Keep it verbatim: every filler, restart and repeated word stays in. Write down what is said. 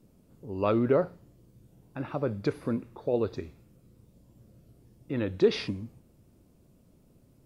louder, and have a different quality. In addition,